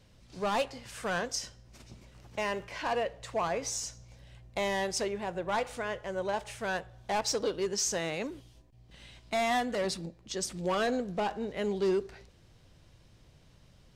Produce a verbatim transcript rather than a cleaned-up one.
right front and cut it twice. And so you have the right front and the left front absolutely the same. And there's just one button and loop